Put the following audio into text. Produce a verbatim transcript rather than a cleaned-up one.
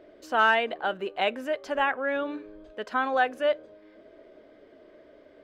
side of the exit to that room, the tunnel exit.